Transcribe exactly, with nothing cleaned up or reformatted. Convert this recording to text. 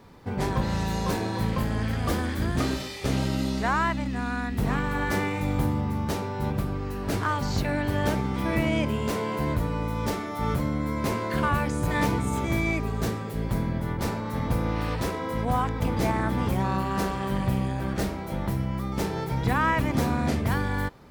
Driving on nine, I'll sure look pretty. Carson City, walking down the aisle. Driving on nine.